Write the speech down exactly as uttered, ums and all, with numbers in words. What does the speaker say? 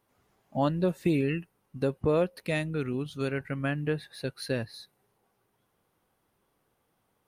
On the field, the Perth Kangaroos were a tremendous success.